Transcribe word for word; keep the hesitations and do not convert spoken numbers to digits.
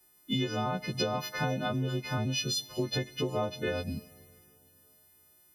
Irak darf kein amerikanisches Protektorat werden.